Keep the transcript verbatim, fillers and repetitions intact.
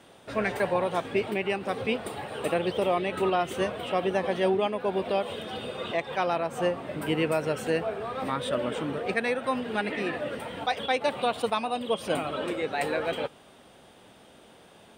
এখন একটা বড় থাপ্পি, মিডিয়াম থাপ্পি, এটার ভিতরে অনেকগুলো আছে, সবই দেখা যায় উড়ানো কবুতর, এক কালার আছে, গিরিবাজ আছে, মাশাআল্লাহ সুন্দর। এখানে এরকম মানে কি পাইকার তো আসছে, দামাদামি করছেন?